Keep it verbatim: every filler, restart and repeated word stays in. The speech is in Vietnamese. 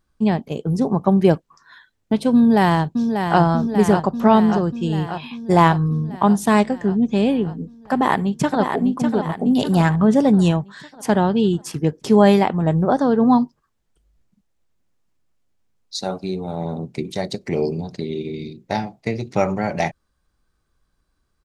nhờ để ứng dụng vào công việc. Nói chung là ờ, bây giờ có prom rồi thì làm on-site các thứ như thế thì các bạn ấy chắc là cũng công việc nó cũng nhẹ nhàng hơn rất là nhiều. Sau đó thì chỉ việc quy a lại một lần nữa thôi đúng không? Sau khi mà kiểm tra chất lượng á, thì tao cái cái firm đó đạt